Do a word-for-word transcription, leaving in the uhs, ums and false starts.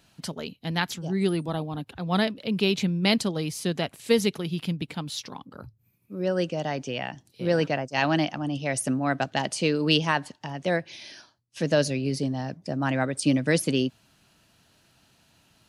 mentally. And that's yeah. really what I want to, I want to engage him mentally so that physically he can become stronger. Really good idea. Yeah. Really good idea. I want to, I want to hear some more about that too. We have uh, there, for those who are using the, the Monty Roberts University